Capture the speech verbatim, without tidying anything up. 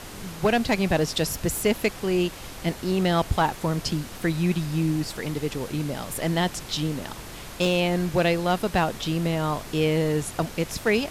what I'm talking about is just specifically an email platform to, for you to use for individual emails, and that's Gmail. And what I love about Gmail is um, it's free.